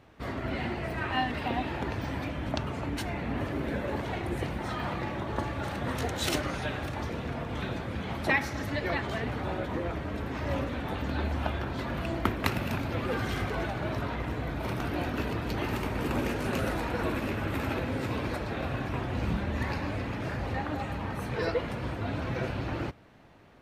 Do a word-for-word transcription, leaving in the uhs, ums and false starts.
Okay. Josh, just look that way.